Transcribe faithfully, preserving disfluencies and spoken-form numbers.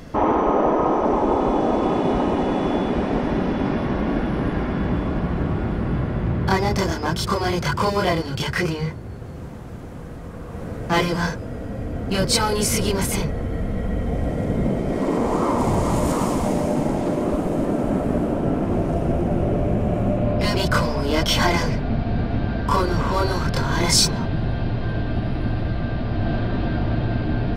あなたが巻き込まれたコーラルの逆流、あれは予兆に過ぎません。ルビコンを焼き払うこの炎と嵐の